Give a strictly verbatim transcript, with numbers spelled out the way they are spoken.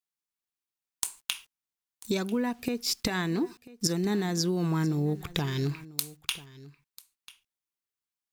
Yagula keeki ttaano zonna n'aziwa omwana ow'okutaano.